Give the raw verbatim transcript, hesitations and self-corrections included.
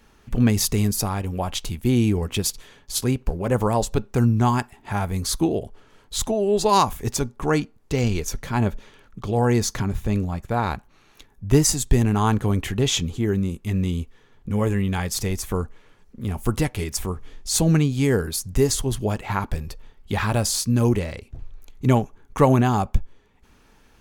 People may stay inside and watch T V or just sleep or whatever else, but they're not having school. School's off. It's a great day. It's a kind of glorious kind of thing like that. This has been an ongoing tradition here in the in the northern United States for, you know, for decades, for so many years. This was what happened. You had a snow day. You know, growing up,